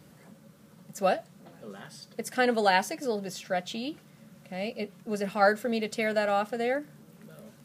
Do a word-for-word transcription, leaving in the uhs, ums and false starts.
It's what? Elastic. It's kind of elastic. It's a little bit stretchy. Okay. It was it hard for me to tear that off of there?